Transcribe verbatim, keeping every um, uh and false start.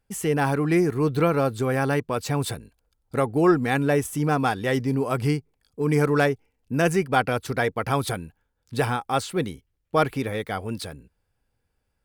सेनाहरूले रुद्र र जोयालाई पछ्याउँछन् र गोल्डम्यानलाई सीमामा ल्याइदिनुअघि उनीहरूलाई नजिकबाट छुटाइपठाउँछन् जहाँ अश्विनी पर्खिरहेका हुन्छन्।